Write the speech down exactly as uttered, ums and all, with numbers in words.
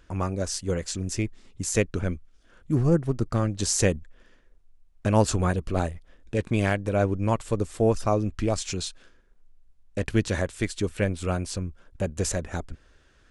among us, Your Excellency." He said to him, "You heard what the Khan just said, and also my reply. Let me add that I would not for the four thousand piastres at which I had fixed your friend's ransom that this had happened."